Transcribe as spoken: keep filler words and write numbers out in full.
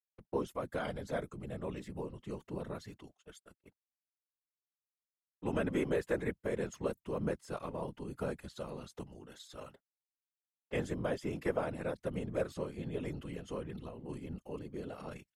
pois, vaikka äänen särkyminen olisi voinut johtua rasituksestakin. Lumen viimeisten rippeiden sulettua metsä avautui kaikessa alastomuudessaan. Ensimmäisiin kevään herättämiin versoihin ja lintujen soidinlauluihin oli vielä aika.